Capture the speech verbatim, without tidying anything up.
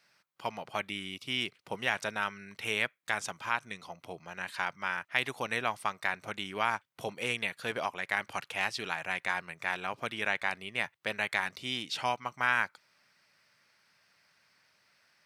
พอเหมาะพอดีที่ผมอยากจะนำเทปการสัมภาษณ์หนึ่งของผมนะครับมาให้ทุกคนได้ลองฟังกันพอดีว่าผมเองเนี่ยเคยไปออกรายการพอดแคสต์อยู่หลายรายการเหมือนกันแล้วพอดีรายการนี้เนี่ยเป็นรายการที่ชอบมากๆ